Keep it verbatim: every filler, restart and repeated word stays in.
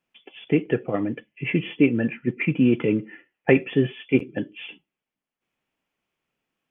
State Department issued statements repudiating Pipes's statements.